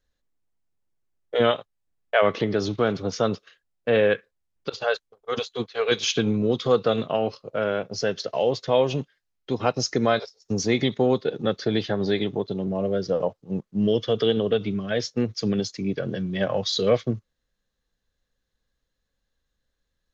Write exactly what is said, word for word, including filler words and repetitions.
Ja, ja, aber klingt ja super interessant. Äh, Das heißt, würdest du theoretisch den Motor dann auch äh, selbst austauschen? Du hattest gemeint, es ist ein Segelboot. Natürlich haben Segelboote normalerweise auch einen Motor drin oder die meisten, zumindest die, die dann im Meer auch surfen.